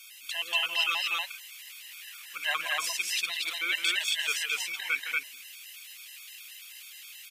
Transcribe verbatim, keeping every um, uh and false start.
deiner Mama und erlaubst uns zu gewöhnen, dass wir das wissen können.